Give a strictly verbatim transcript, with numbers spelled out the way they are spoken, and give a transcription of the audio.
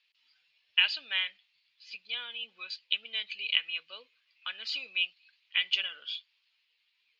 As a man, Cignani was eminently amiable, unassuming, and generous.